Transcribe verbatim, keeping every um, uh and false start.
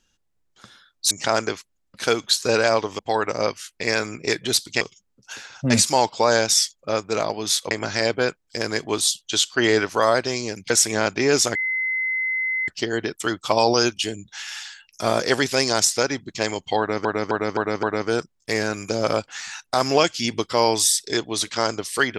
some kind of coaxed that out of a part of, and it just became hmm. a small class uh, that I was became a habit, and it was just creative writing and pressing ideas. I carried it through college, and uh, everything I studied became a part of it, part of it, part of it, part of it. And uh, I'm lucky because it was a kind of freedom.